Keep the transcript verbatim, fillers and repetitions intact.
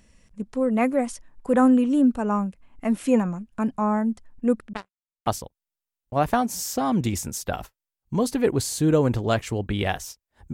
The poor negress could only limp along, and Philemon, unarmed, looked back. Hustle. Well, I found some decent stuff. Most of it was pseudo-intellectual B S.